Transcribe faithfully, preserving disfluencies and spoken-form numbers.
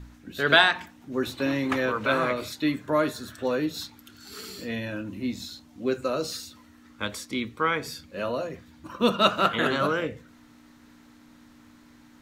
We're They're back. We're staying at we're uh, Steve Price's place, and he's with us. That's Steve Price. L A In L A